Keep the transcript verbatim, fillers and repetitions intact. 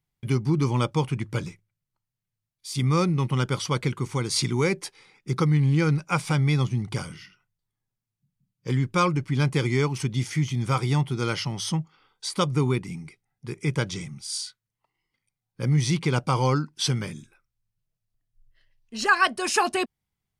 debout devant la porte du palais. Simone, dont on aperçoit quelquefois la silhouette, est comme une lionne affamée dans une cage. Elle lui parle depuis l'intérieur où se diffuse une variante de la chanson « Stop the Wedding » de Etta James. La musique et la parole se mêlent. « J'arrête de chanter